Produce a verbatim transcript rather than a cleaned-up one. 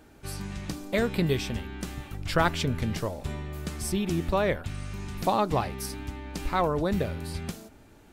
air conditioning, traction control, C D player, fog lights, power windows.